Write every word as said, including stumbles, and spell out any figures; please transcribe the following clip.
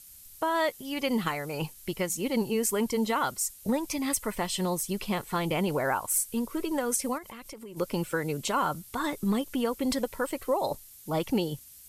But you didn't hire me because you didn't use LinkedIn Jobs. LinkedIn has professionals you can't find anywhere else, including those who aren't actively looking for a new job, but might be open to the perfect role, like me.